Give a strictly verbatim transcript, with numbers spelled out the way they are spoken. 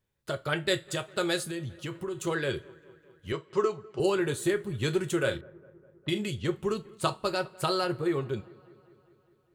ఇంతకంటే చెత్త మెస్ నేను ఎప్పుడూ చూడలేదు. ఎప్పుడూ బోలెడు సేపు ఎదురుచూడాలి, తిండి ఎప్పుడూ చప్పగా చల్లారిపోయి ఉంటుంది.